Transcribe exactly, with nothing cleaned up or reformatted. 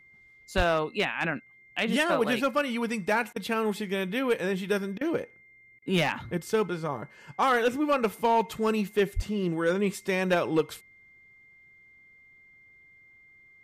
So, yeah, I don't... I just yeah, which like, is so funny. You would think that's the challenge she's going to do it, and then she doesn't do it. Yeah. It's so bizarre. All right, let's move on to fall twenty fifteen. Were there any standout looks?